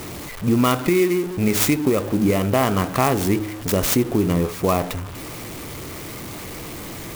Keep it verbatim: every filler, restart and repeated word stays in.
Jumapili ni siku ya kujiandaa na kazi za siku inayofuata.